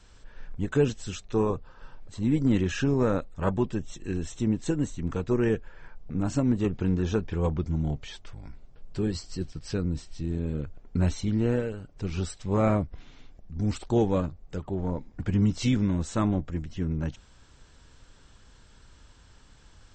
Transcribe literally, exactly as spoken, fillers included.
Мне кажется, что телевидение решило работать с теми ценностями, которые на самом деле принадлежат первобытному обществу. То есть это ценности насилия, торжества мужского, такого примитивного, самого примитивного.